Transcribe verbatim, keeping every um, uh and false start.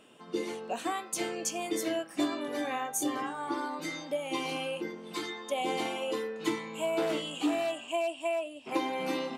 But hunting tins will come around someday. Day. Hey, hey, hey, hey, hey.